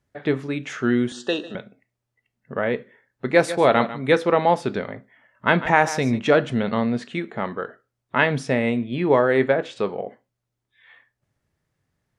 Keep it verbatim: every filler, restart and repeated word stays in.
objectively true statement, right? But guess, guess what? what? I'm, guess what I'm also doing? I'm, I'm passing, passing judgment on this cucumber. I'm saying you are a vegetable.